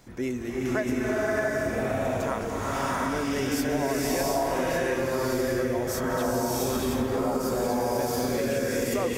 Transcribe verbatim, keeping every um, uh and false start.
Be the president at the time. And then they swore yes, and also to report all sorts of investigations. So